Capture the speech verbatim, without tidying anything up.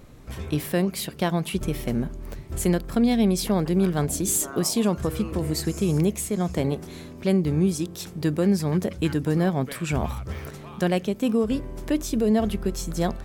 et funk sur quarante-huit F M. C'est notre première émission en deux mille vingt-six, aussi j'en profite pour vous souhaiter une excellente année, pleine de musique, de bonnes ondes et de bonheur en tout genre. Dans la catégorie « Petit bonheur du quotidien »,